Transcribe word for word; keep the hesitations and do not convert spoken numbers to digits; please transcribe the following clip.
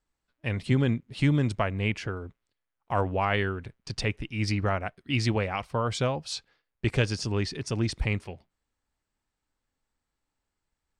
And human humans by nature are wired to take the easy route, easy way out for ourselves because it's the least it's the least painful.